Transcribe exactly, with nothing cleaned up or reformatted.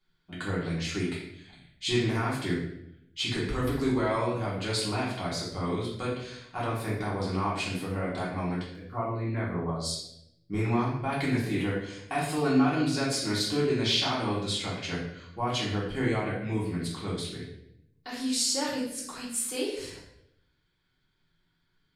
I curdled in a shriek. She didn't have to. She could perfectly well have just left, I suppose, but I don't think that was an option for her at that moment. It probably never was. Meanwhile, back in the theater, Ethel and Madame Zetzner stood in the shadow of the structure, watching her periodic movements closely. Are you sure it's quite safe?